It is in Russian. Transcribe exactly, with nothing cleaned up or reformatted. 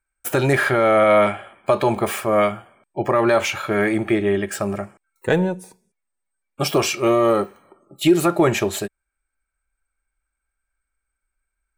остальных э, потомков э, управлявших э, империей Александра? Конец. Ну что ж, э, тир закончился.